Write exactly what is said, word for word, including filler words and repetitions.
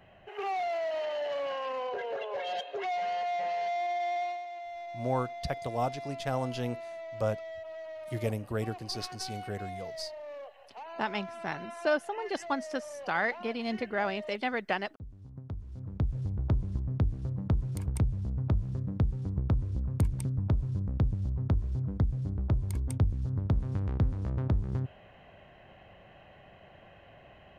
More technologically challenging, but you're getting greater consistency and greater yields. That makes sense. So if someone just wants to start getting into growing, if they've never done it,